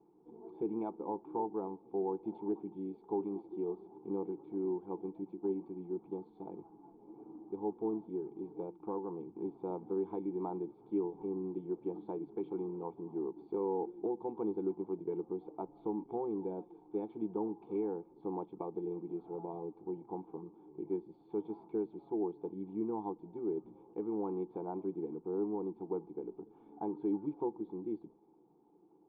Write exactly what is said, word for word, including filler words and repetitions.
setting up our program for teaching refugees coding skills in order to help them to integrate into the European society. The whole point here is that programming is a very highly demanded skill in the European society, especially in Northern Europe. So all companies are looking for developers at some point that they actually don't care so much about the languages or about where you come from, because it's such a scarce resource that if you know how to do it, everyone needs an Android developer, everyone needs a web developer. And so if we focus on this,